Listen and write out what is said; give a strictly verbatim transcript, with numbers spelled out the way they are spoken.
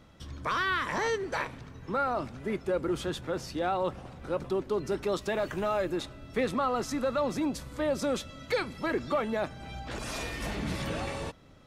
Vá, anda! Maldita bruxa espacial! Raptou todos aqueles teracnoides! Fez mal a cidadãos indefesos! Que vergonha!